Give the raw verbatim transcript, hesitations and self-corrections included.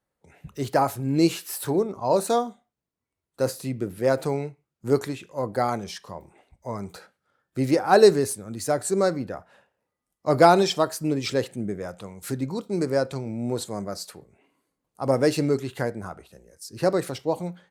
Ich darf nichts tun, außer dass die Bewertungen wirklich organisch kommen. Und wie wir alle wissen, und ich sage es immer wieder, organisch wachsen nur die schlechten Bewertungen. Für die guten Bewertungen muss man was tun. Aber welche Möglichkeiten habe ich denn jetzt? Ich habe euch versprochen,